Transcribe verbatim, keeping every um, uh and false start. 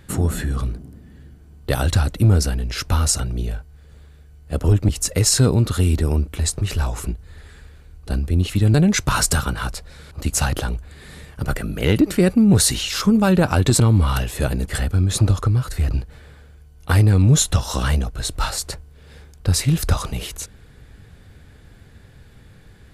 vorführen. Der Alte hat immer seinen Spaß an mir. Er brüllt mich z'esse und rede und lässt mich laufen. Dann bin ich wieder und einen Spaß daran hat, die Zeit lang. Aber gemeldet werden muss ich, schon weil der Alte ist normal. Für eine Gräber müssen doch gemacht werden. Einer muss doch rein, ob es passt. Das hilft doch nichts.